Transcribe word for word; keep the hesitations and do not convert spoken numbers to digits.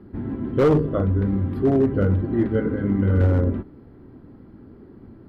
both and in food and even in uh,